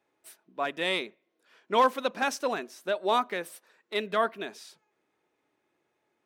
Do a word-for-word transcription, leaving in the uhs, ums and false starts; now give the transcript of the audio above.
by day, nor for the pestilence that walketh in darkness,